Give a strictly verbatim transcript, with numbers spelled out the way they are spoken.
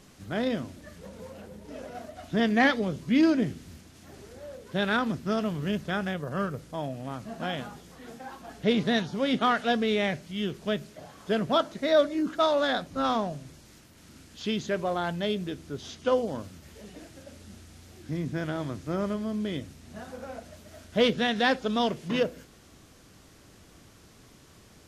Now, then that was beautiful. Then I'm a son of a bitch. I never heard a song like that. He said, sweetheart, let me ask you a question. Then what the hell do you call that song? She said, well, I named it The Storm. He said, I'm a son of a bitch. He said, that's the most beautiful.